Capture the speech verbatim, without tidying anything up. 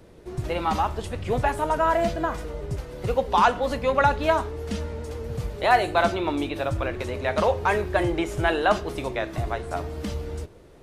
तेरे माँ बाप तुझ पे क्यों पैसा लगा रहे हैं इतना? तेरे को पाल पोस क्यों बड़ा किया? यार एक बार अपनी मम्मी की तरफ पलट के देख लिया करो। अनकंडीशनल लव उसी को कहते हैं भाई साहब।